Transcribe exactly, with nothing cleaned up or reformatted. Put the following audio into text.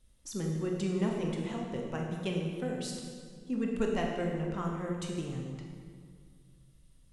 Desmond would do nothing to help it by beginning first. He would put that burden upon her to the end.